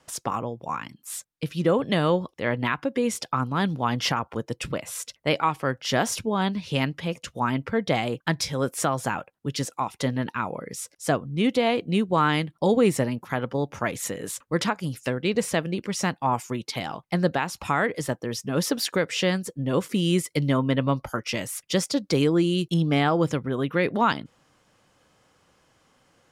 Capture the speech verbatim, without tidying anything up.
Bottle Wines. If you don't know, they're a Napa-based online wine shop with a twist. They offer just one hand-picked wine per day until it sells out, which is often in hours. So new day, new wine, always at incredible prices. We're talking thirty to seventy percent off retail. And the best part is that there's no subscriptions, no fees, and no minimum purchase. Just a daily email with a really great wine.